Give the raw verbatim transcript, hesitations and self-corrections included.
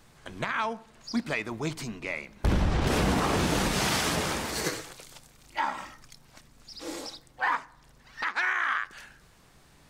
And now, we play the waiting game.